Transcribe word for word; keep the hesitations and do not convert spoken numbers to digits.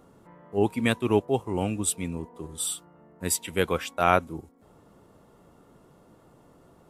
ou que me aturou por longos minutos. Mas se tiver gostado,